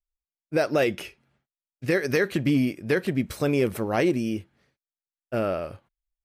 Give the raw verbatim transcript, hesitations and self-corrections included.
that like there there could be there could be plenty of variety uh